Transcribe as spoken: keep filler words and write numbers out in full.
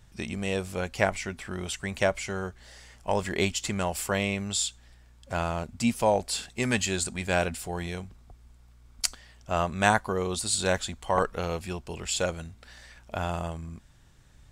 that you may have uh, captured through a screen capture, all of your H T M L frames, uh, default images that we've added for you, uh, macros. This is actually part of Yield Builder seven. Um,